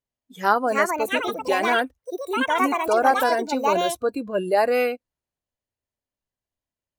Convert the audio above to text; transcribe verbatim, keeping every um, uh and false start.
ह्या वनस्पती उद्यानांत कितली तरातरांची वनस्पती भल्ल्या रे!